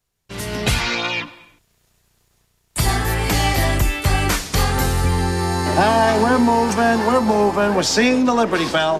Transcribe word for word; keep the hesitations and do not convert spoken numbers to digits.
Uh, we're moving, we're moving. We're seeing the Liberty Bell.